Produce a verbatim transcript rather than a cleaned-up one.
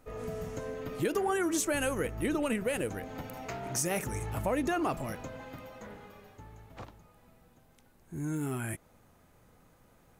You're the one who just ran over it. You're the one who ran over it. Exactly. I've already done my part. Alright.